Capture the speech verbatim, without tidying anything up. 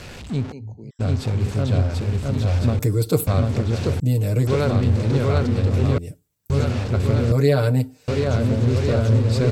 in cui andarsi a rifugiare, rifugiare. Ma anche questo fatto viene regolarmente ignorato. La fine Oriani